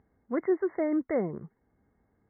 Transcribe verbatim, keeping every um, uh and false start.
which is the same thing.